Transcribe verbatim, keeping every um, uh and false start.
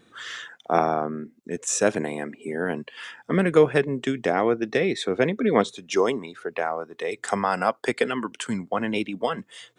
Um, it's seven a m here, and I'm going to go ahead and do Tao of the Day. So if anybody wants to join me for Tao of the Day, come on up, pick a number between one and eighty-one.